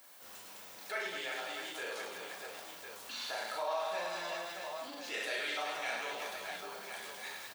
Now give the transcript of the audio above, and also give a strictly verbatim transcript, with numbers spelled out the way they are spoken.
ก็ดีนะครับที่พี่เจอคนเจอแต่ก็เสียใจด้วยต้องทำงานร่วมกันในงานร่วมกัน